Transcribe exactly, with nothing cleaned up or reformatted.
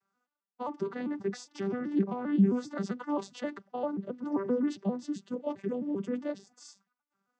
Optokinetic stimuli are used as a cross-check on abnormal responses to oculomotor tests.